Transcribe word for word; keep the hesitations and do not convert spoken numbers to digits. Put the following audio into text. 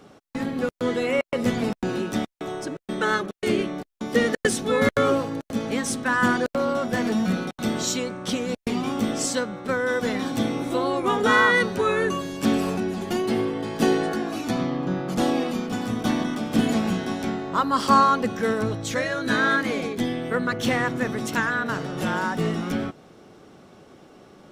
You know they let me to make my way through this world in spite of everything. Shit kid, suburban, for all I'm worth. I'm a Honda girl, Trail ninety, burn my calf every time I ride it.